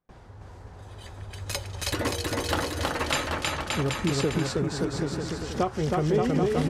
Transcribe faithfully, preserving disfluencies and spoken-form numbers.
With a piece of stuffing for me.